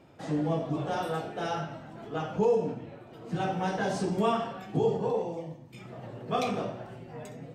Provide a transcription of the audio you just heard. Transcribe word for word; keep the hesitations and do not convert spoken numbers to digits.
Semua buta, lakta, lakum, selak mata semua bohong. Bangun tak?